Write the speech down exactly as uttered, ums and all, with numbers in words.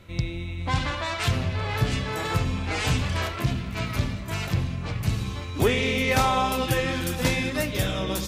We all lived in a yellow